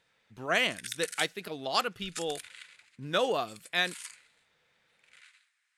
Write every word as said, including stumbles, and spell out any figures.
brands that I think a lot of people know of. And